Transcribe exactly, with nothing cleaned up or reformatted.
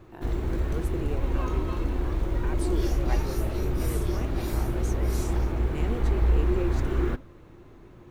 Diversity and having absolute privacy. And it's my hypothesis, managing A D H D